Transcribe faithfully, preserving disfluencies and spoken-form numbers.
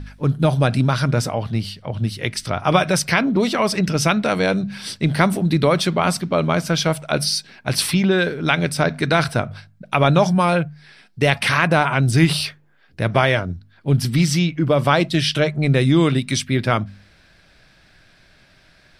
Und nochmal, die machen das auch nicht, auch nicht extra. Aber das kann durchaus interessanter werden im Kampf um die deutsche Basketballmeisterschaft, als, als viele lange Zeit gedacht haben. Aber nochmal, der Kader an sich, der Bayern, und wie sie über weite Strecken in der Euroleague gespielt haben,